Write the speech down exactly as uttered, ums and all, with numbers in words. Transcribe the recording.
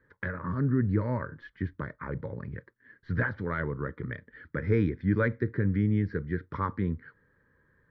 at one hundred yards just by eyeballing it. So that's what I would recommend. But hey, if you like the convenience of just popping